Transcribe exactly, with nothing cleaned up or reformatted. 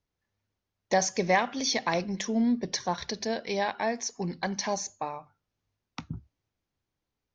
Das gewerbliche Eigentum betrachtete er als unantastbar.